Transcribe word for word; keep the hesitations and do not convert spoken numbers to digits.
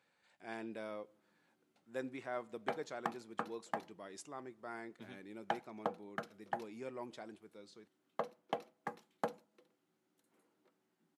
And uh, then we have the bigger challenges which works with Dubai Islamic Bank, mm-hmm. and you know they come on board. They do a year-long challenge with us. So it